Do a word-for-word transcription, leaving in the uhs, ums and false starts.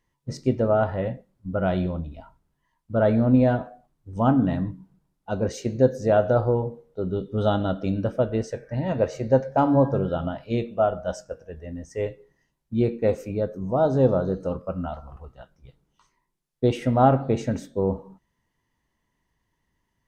इसकी दवा है ब्रायोनिया। ब्रायोनिया वन एम अगर शिद्दत ज़्यादा हो तो रोज़ाना तीन दफ़ा दे सकते हैं, अगर शिद्दत कम हो तो रोज़ाना एक बार दस कतरे देने से ये कैफियत वाज़े वाज़े तौर पर नॉर्मल हो जाती है। बेशुमार पेशेंट्स को